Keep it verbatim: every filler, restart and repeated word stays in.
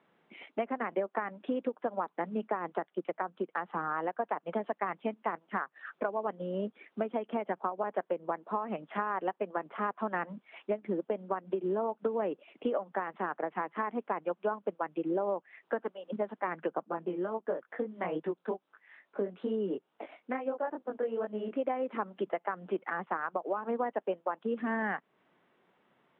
ในขณะเดียวกันที่ทุกจังหวัดนั้นมีการจัดกิจกรรมจิตอาสาและก็จัดนิทรรศการเช่นกันค่ะเพราะว่าวันนี้ไม่ใช่แค่เฉพาะว่าจะเป็นวันพ่อแห่งชาติและเป็นวันชาติเท่านั้นยังถือเป็นวันดินโลกด้วยที่องค์การสหประชาชาติให้การยกย่องเป็นวันดินโลกก็จะมีนิทรรศการเกี่ยวกับวันดินโลกเกิดขึ้นในทุกๆพื้นที่นายกรัฐมนตรีวันนี้ที่ได้ทำกิจกรรมจิตอาสาบอกว่าไม่ว่าจะเป็นวันที่ห้า